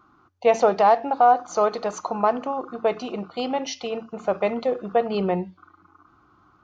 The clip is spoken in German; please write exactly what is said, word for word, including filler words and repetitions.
Der Soldatenrat sollte das Kommando über die in Bremen stehenden Verbände übernehmen.